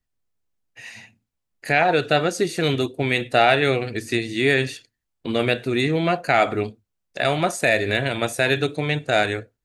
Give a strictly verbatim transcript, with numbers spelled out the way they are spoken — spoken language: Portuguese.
Cara, eu tava assistindo um documentário esses dias. O nome é Turismo Macabro. É uma série, né? É uma série documentário.